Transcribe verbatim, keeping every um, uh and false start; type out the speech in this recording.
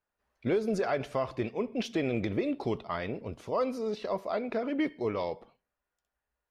Lösen Sie einfach den unten stehenden Gewinncode ein und freuen Sie sich auf einen Karibikurlaub!